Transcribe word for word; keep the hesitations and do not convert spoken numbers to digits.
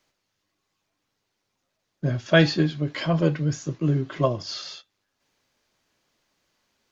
Their faces were covered with the blue cloths.